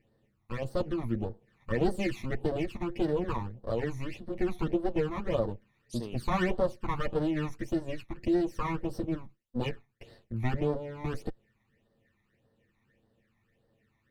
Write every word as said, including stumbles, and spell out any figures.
Essa dúvida, ela existe, independente do querer ou não. Ela existe porque eu estou duvidando agora. E só eu posso provar para mim mesmo que isso existe, porque só eu consigo, né, ver meu, meu